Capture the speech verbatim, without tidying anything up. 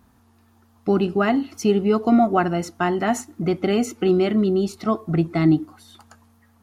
Por igual sirvió como guardaespaldas de tres primer ministro británicos.